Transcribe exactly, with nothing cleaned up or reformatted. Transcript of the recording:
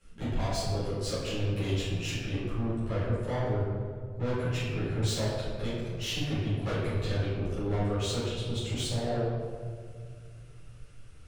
be possible that such an engagement should be approved by her father, nor could she bring herself to think that she could be quite contented with a lover such as Mister Saul.